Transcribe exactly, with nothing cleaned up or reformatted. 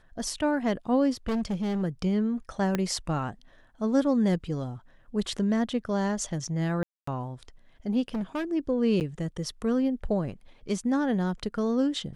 A star had always been to him a dim, cloudy spot, a little nebula, which the magic glass has now resolved, and he can hardly believe that this brilliant point is not an optical illusion.